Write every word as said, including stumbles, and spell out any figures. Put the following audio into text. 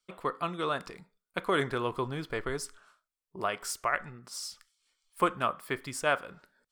were unrelenting, according to local newspapers, like Spartans. Footnote fifty-seven.